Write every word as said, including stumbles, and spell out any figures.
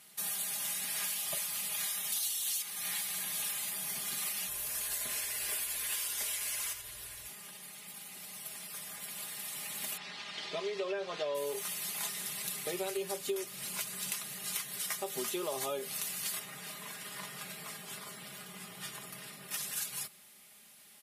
咁呢度咧，我就俾翻啲黑椒、黑胡椒落去，